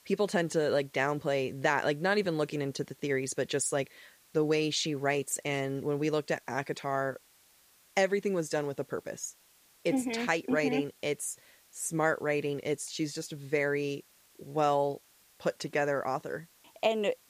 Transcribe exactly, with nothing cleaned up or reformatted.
people tend to like downplay that, like not even looking into the theories, but just like the way she writes. And when we looked at ACOTAR, everything was done with a purpose. It's mm-hmm, tight writing. Mm-hmm. It's smart writing. It's she's just a very well put together author. And